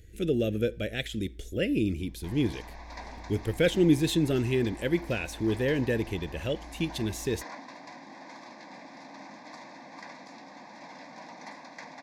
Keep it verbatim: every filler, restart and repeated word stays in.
for the love of it by actually playing heaps of music. With professional musicians on hand in every class who are there and dedicated to help, teach, and assist